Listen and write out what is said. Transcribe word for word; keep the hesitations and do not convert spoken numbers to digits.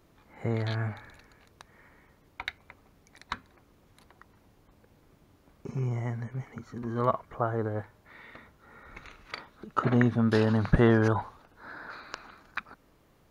here, yeah, and then it's, there's a lot of play there. It could even be an Imperial.